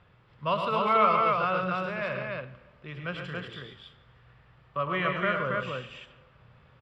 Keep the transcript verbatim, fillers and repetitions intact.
Most of the world does not understand these mysteries, but we are privileged